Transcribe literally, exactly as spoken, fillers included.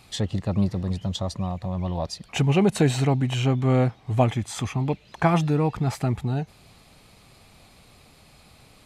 Jeszcze kilka dni to będzie ten czas na tą ewaluację. Czy możemy coś zrobić, żeby walczyć z suszą? Bo każdy rok następny